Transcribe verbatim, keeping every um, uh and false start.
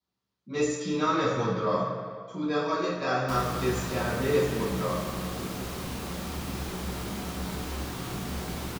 مسکینان خود را، توده‌های در هم خس کرده خود را